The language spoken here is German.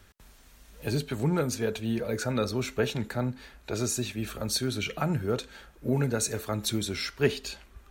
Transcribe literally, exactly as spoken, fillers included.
Es ist bewundernswert, wie Alexander so sprechen kann, dass es sich wie Französisch anhört, ohne dass er Französisch spricht.